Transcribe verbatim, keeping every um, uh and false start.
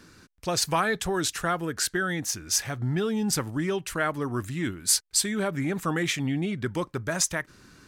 Plus, Viator's travel experiences have millions of real traveler reviews, so you have the information you need to book the best activities.